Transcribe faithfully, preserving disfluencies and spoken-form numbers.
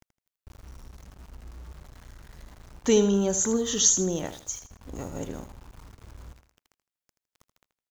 ты меня слышишь смерть говорю